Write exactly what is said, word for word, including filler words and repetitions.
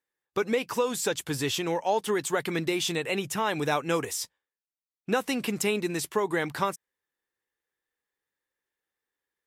but may close such position or alter its recommendation at any time without notice. Nothing contained in this program constitutes